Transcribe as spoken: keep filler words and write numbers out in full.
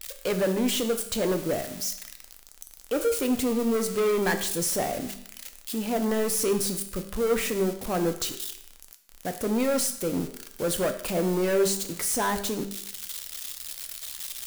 Evolution of telegrams. Everything to him was very much the same. He had no sense of proportional quality. But the newest thing was what came nearest exciting